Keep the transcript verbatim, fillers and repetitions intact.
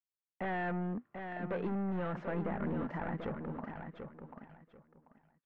به این نیازهای درونی توجه بکنید.